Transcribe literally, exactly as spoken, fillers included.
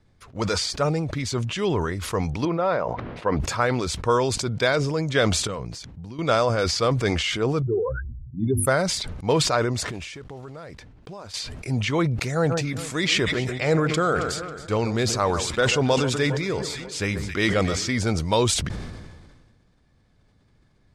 with a stunning piece of jewelry from Blue Nile. From timeless pearls to dazzling gemstones, Blue Nile has something she'll adore. Need it fast? Most items can ship overnight. Plus, enjoy guaranteed free shipping and returns. Don't miss our special Mother's Day deals. Save big on the season's most...